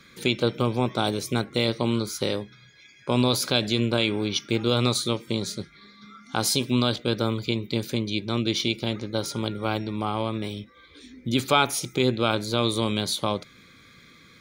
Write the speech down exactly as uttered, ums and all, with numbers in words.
feita a tua vontade, assim na terra como no céu. Pão nosso cada dia nos dai hoje, perdoa as nossas ofensas, assim como nós perdoamos quem nos tem ofendido. Não deixe cair em tentação, mas livrai do mal. Amém. De fato, se perdoados aos homens as faltas,